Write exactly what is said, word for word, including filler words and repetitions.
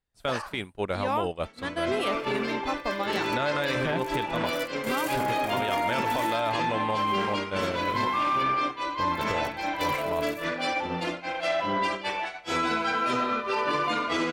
svensk film på det här ja, året. Men den heter ju Min pappa Marianne. Nej, nej, det är okay. något helt annat. Ja. Marianne, men i alla fall äh, handlar om någon, någon, någon, någon dam vars man